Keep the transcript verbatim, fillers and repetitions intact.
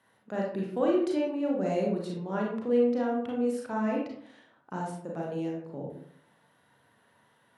But before you take me away, would you mind pulling down Tommy's kite? Asked the bunny uncle.